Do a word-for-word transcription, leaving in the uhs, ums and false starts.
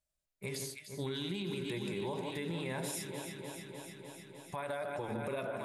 es un límite que vos tenías para comprar